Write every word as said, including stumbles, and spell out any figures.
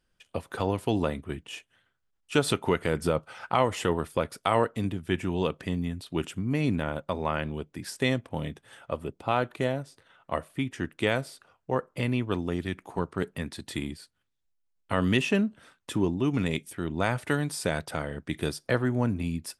of colorful language. Just a quick heads up, our show reflects our individual opinions, which may not align with the standpoint of the podcast, our featured guests, or any related corporate entities. Our mission? To illuminate through laughter and satire, because everyone needs